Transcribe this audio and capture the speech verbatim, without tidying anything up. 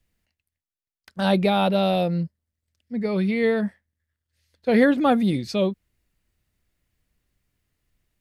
I got, um, let me go here. So here's my view. So